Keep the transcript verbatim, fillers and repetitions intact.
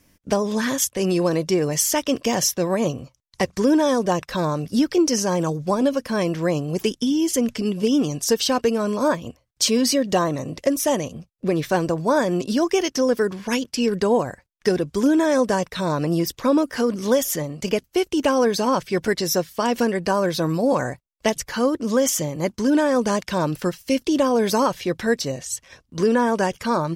The last thing you want to do is second-guess the ring. At Blue Nile dot com, you can design a one-of-a-kind ring with the ease and convenience of shopping online. Choose your diamond and setting. When you find the one, you'll get it delivered right to your door. Go to Blue Nile dot com and use promo code LISTEN to get fifty dollars off your purchase of five hundred dollars or more. That's code LISTEN at Blue Nile dot com for fifty dollars off your purchase. Blue Nile dot com,